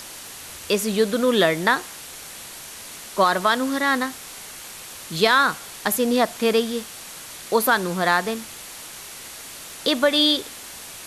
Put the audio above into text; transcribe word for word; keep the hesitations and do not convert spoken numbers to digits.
इस युद्ध नूं लड़ना, कौरवां नूं हराना, या असीं निहत्थे रहीए, वो सानूं हरा देण। ये बड़ी